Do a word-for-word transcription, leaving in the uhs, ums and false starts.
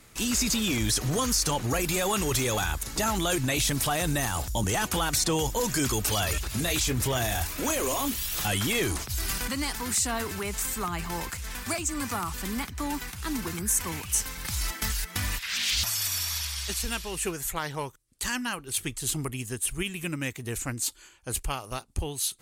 Easy to use, one-stop radio and audio app. Download Nation Player now on the Apple App Store or Google Play. Nation Player. We're on. Are you? The Netball Show with Flyhawk. Raising the bar for netball and women's sport. It's the Netball Show with Flyhawk. Time now to speak to somebody that's really going to make a difference as part of that Pulse